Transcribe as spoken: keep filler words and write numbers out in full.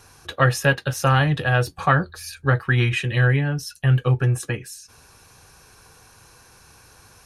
are set aside as parks, recreation areas, and open space.